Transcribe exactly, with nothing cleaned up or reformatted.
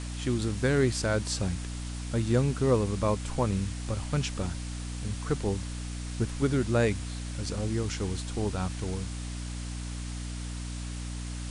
She was a very sad sight, a young girl of about twenty, but hunchbacked and crippled, with withered legs, as Alyosha was told afterward.